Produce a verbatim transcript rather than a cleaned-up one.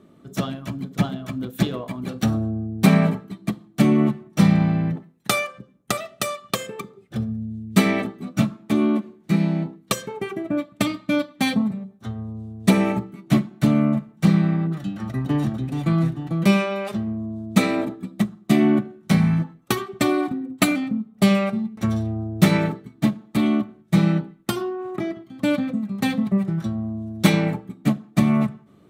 zwei und eine drei und eine vier und eine